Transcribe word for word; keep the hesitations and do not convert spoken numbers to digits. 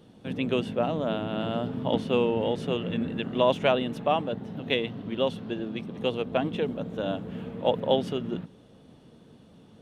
Everything goes well. Uh, also, also in the last rally in Spa, but okay, we lost because of a puncture, but uh, also the